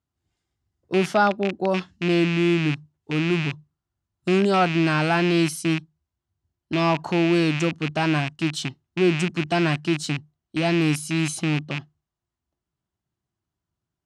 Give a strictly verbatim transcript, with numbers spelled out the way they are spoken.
ofe akwụkwọ na-elu ilu olugbo, nri ọdịnala na-esi n'ọkụ wee jupụta na kichin wee jupụta na kichin ya na-esi isi ụtọ.